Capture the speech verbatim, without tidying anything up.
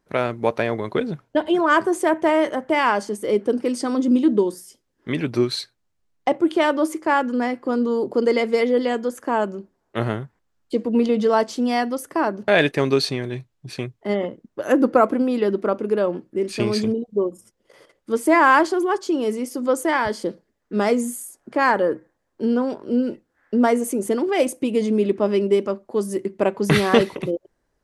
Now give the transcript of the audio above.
Pra botar em alguma coisa? Não, em lata você até, até acha, é, tanto que eles chamam de milho doce. Milho doce. É porque é adocicado, né? Quando, quando ele é verde, ele é adocicado. Aham. Tipo, o milho de latinha é adocicado. É, ele tem um docinho ali. Sim, É, é do próprio milho, é do próprio grão. Eles sim, chamam de sim. milho doce. Você acha as latinhas, isso você acha. Mas, cara, não. n- mas assim, você não vê espiga de milho pra vender, pra, cozi pra cozinhar e comer.